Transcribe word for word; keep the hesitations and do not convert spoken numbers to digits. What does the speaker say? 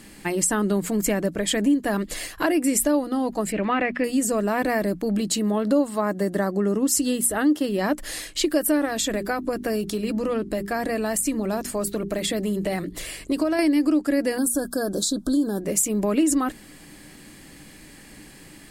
Mai stând în funcția de președinte, ar exista o nouă confirmare că izolarea Republicii Moldova de dragul Rusiei s-a încheiat și că țara își recapătă echilibrul pe care l-a simulat fostul președinte. Nicolae Negru crede însă că, deși plină de simbolism, ar